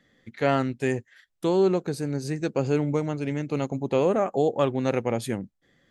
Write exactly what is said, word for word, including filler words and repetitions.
picante, todo lo que se necesite para hacer un buen mantenimiento de una computadora o alguna reparación.